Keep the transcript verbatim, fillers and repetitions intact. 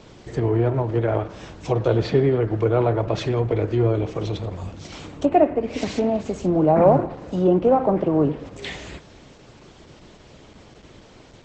Este gobierno, que era fortalecer y recuperar la capacidad operativa de las Fuerzas Armadas. ¿Qué características tiene ese simulador y en qué va a contribuir?